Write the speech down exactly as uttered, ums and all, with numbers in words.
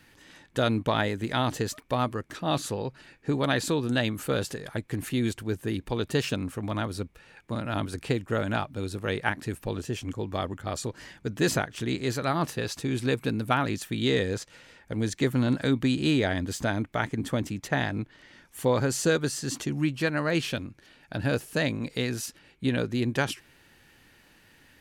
done by the artist Barbara Castle, who, when I saw the name first, I confused with the politician from when I was a when I was a kid growing up. There was a very active politician called Barbara Castle. But this actually is an artist who's lived in the valleys for years and was given an O B E, I understand, back in twenty ten for her services to regeneration. And her thing is, you know, the industrial...